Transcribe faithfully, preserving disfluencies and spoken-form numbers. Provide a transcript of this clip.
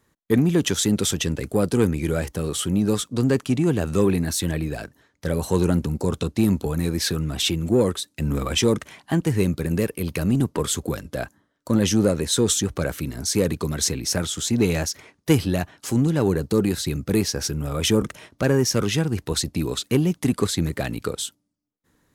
En mil ochocientos ochenta y cuatro emigró a Estados Unidos, donde adquirió la doble nacionalidad. Trabajó durante un corto tiempo en Edison Machine Works, en Nueva York, antes de emprender el camino por su cuenta. Con la ayuda de socios para financiar y comercializar sus ideas, Tesla fundó laboratorios y empresas en Nueva York para desarrollar dispositivos eléctricos y mecánicos.